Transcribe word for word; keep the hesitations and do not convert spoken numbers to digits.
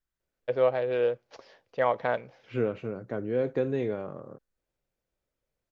来说还是挺好看的。是的，是的，感觉跟那个